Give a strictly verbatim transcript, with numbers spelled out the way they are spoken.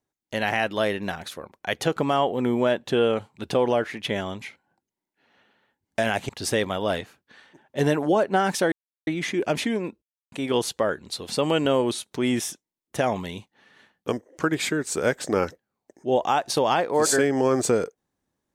and I had lighted nocks for him. I took him out when we went to the Total Archery Challenge, and I came to save my life. And then what nocks are you shooting? I'm shooting Eagle Spartan. So if someone knows, please tell me. I'm pretty sure it's the X-Nock. Well, I so I ordered the same ones that